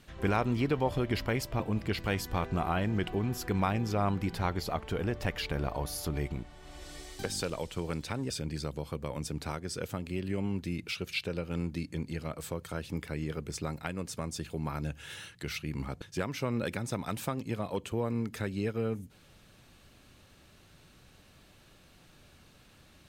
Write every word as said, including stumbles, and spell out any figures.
Wir laden jede Woche Gesprächspaar und Gesprächspartner ein, mit uns gemeinsam die tagesaktuelle Textstelle auszulegen. Bestsellerautorin Tanja ist in dieser Woche bei uns im Tagesevangelium, die Schriftstellerin, die in ihrer erfolgreichen Karriere bislang einundzwanzig Romane geschrieben hat. Sie haben schon ganz am Anfang Ihrer Autorenkarriere